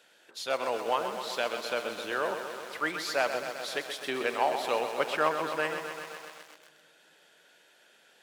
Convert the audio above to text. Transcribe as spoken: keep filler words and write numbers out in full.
seven oh one, seven seven zero, three seven six two. And also, what's your uncle's name?